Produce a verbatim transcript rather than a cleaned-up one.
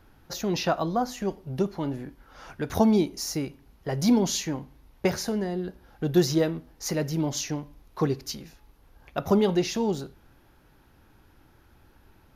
Inch'Allah, sur deux points de vue. Le premier, c'est la dimension personnelle. Le deuxième, c'est la dimension collective. La première des choses,